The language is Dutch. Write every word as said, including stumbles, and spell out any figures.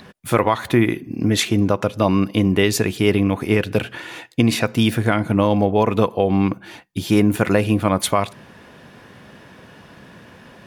Verwacht u misschien dat er dan in deze regering nog eerder initiatieven gaan genomen worden om geen verlegging van het zwaard